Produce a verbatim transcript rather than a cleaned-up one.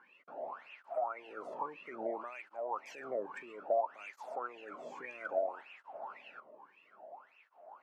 I was hoping you might know a thing or two about my curly shadow.